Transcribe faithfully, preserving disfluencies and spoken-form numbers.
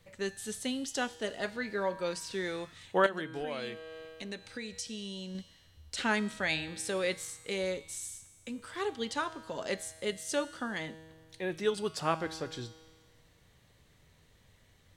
It's the same stuff that every girl goes through. Or every boy. Pre, in the preteen time frame. So it's it's incredibly topical. It's it's so current. And it deals with topics such as